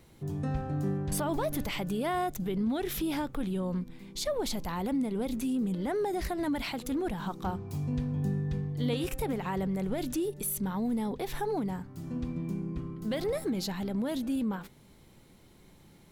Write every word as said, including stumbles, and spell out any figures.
صعوبات وتحديات بنمر فيها كل يوم شوشت عالمنا الوردي من لما دخلنا مرحلة المراهقة. ليكتمل عالمنا الوردي اسمعونا وافهمونا. برنامج عالم وردي مع